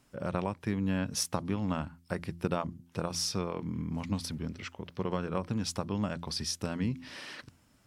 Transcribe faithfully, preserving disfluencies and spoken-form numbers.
relatívne stabilné, aj keď teda teraz možno si budem trošku odporovať, relatívne stabilné ekosystémy,